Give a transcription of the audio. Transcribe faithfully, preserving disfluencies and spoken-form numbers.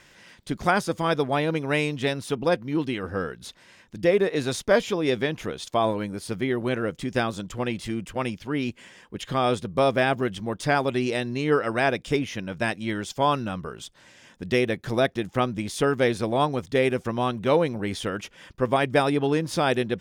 to classify the Wyoming Range and Sublette mule deer herds. The data is especially of interest following the severe winter of two thousand twenty-two twenty-three, which caused above-average mortality and near eradication of that year's fawn numbers. The data collected from these surveys, along with data from ongoing research, provide valuable insight into